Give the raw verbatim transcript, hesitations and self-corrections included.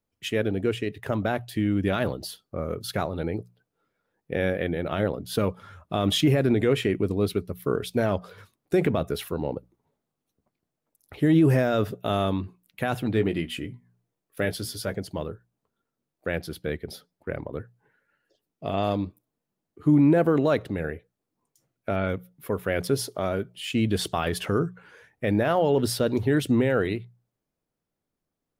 she had to negotiate to come back to the islands, uh, Scotland and England and, and, and Ireland. So um, she had to negotiate with Elizabeth the First. Now, think about this for a moment. Here you have um, Catherine de' Medici, Francis the Second's mother, Francis Bacon's grandmother, um, who never liked Mary uh, for Francis. Uh, she despised her. And now all of a sudden, here's Mary